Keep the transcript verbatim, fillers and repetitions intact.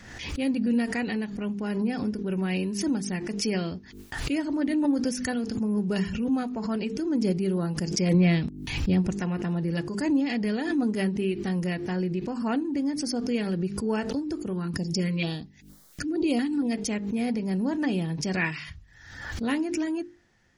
yang digunakan anak perempuannya untuk bermain semasa kecil. Ia kemudian memutuskan untuk mengubah rumah pohon itu menjadi ruang kerjanya. Yang pertama-tama dilakukannya adalah mengganti tangga tali di pohon dengan sesuatu yang lebih kuat untuk ruang kerjanya. Kemudian mengecatnya dengan warna yang cerah. Langit-langit